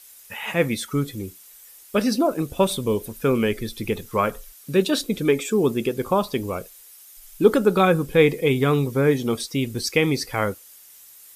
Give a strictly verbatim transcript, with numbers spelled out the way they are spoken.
a heavy scrutiny. But it's not impossible for filmmakers to get it right. They just need to make sure they get the casting right. Look at the guy who played a young version of Steve Buscemi's character.